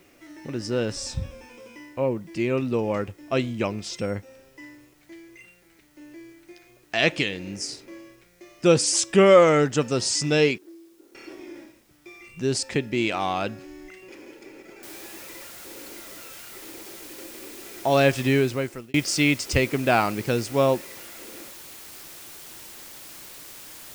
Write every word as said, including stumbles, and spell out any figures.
What is this? Oh, dear lord. A youngster. Ekans? The scourge of the snake. This could be odd. All I have to do is wait for Leech Seed to take him down because, well...